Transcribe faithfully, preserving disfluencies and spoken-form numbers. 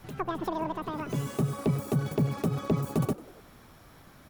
Hopefully I contributed a little bit to our story as well.